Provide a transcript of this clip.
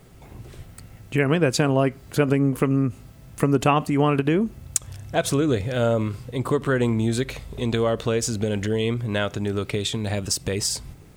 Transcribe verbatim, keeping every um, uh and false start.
Jeremy, that sounded like something from from the top that you wanted to do? Absolutely. Um, incorporating music into our place has been a dream, and now at the new location to have the space